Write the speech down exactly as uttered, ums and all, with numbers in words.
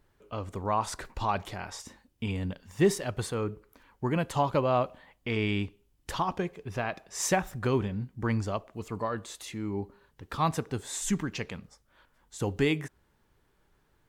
of the Rosk podcast. In this episode, we're going to talk about a topic that Seth Godin brings up with regards to the concept of super chickens. So Biggs,